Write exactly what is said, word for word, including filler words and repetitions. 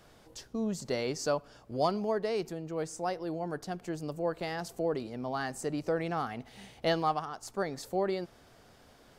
Tuesday, so one more day to enjoy slightly warmer temperatures in the forecast. forty in Milan City, thirty-nine in Lava Hot Springs, forty in